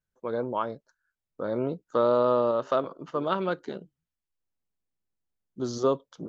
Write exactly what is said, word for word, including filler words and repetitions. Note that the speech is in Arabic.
في مجال معين. فاهمني؟ ف... ف... فمهما كان. بالظبط.